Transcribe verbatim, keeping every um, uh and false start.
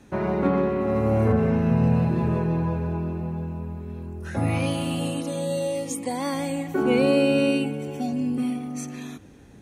Great is thy faith.